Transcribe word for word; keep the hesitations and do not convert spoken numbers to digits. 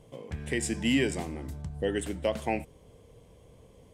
quesadillas on them, burgers with duck confit.